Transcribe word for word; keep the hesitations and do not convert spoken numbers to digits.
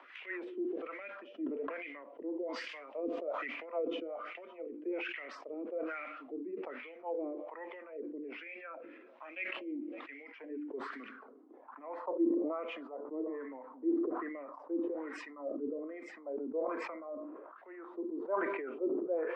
koji su u dramatičnim vremenima progonstva, rata i poraća podnijeli teška stradanja, gubitak domova, progona i poniženja, a neki i mučeničku smrt. Na osobit način zahvaljujemo biskupima, svećenicima, redovnicima i redovnicama koji su uz velike žrtve